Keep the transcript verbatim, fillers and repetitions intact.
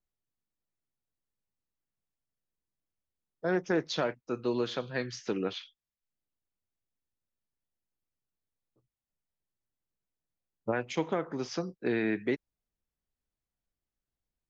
Evet, evet, çarkta dolaşan hamsterlar. Ben çok haklısın. Ee,